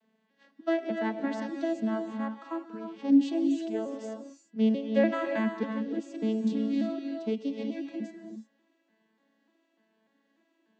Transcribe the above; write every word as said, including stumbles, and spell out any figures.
What if a person does not have comprehension skills, meaning they're not actively listening to you, taking in your concerns?